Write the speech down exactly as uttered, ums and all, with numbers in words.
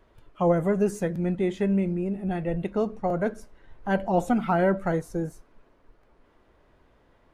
However, this segmentation may mean an identical products at often higher prices.